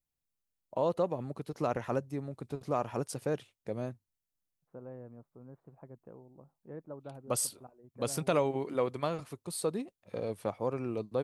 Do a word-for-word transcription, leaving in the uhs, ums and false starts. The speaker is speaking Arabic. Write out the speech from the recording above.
اه طبعا ممكن تطلع الرحلات دي، وممكن تطلع رحلات سفاري كمان. سلام يا اسطى، نفسي في الحاجات دي أوي والله، يا ريت لو دهب يا اسطى بس بالله عليك، يا بس انت لهوي. لو لو دماغك في القصة دي، آه، في حوار الدايفنج